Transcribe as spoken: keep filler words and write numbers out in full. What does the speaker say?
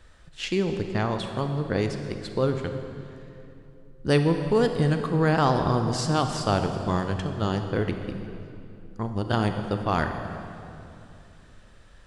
shield the cows from the rays of the explosion. They were put in a corral on the south side of the barn until nine thirty p m on the night of the fire.